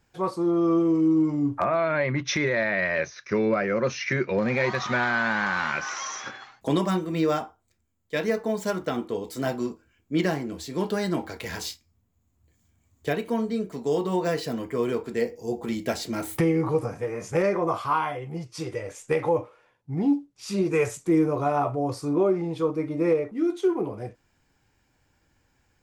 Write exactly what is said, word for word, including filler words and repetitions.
します。はい、ミッチーです。今日はよろしくお願いいたします。この番組はキャリアコンサルタントをつなぐ未来の仕事への架け橋、キャリコンリンク合同会社の協力でお送りいたします。っていうことでですね、このはい、ミッチーです。で、こうミッチーですっていうのがもうすごい印象的で、YouTube のね、